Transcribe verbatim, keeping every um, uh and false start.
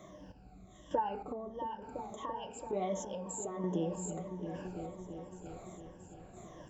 Freicola Thai Express in SanDisk.